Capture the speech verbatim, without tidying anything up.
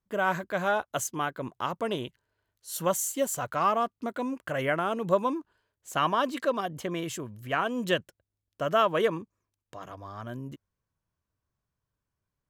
ग्राहकः अस्माकम् आपणे स्वस्य सकारात्मकं क्रयणानुभवं सामाजिकमाध्यमेषु व्याञ्जत् तदा वयं परमानन्दिताः।